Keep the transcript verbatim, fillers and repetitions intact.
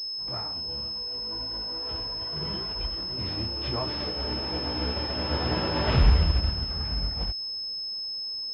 Power. Is it just...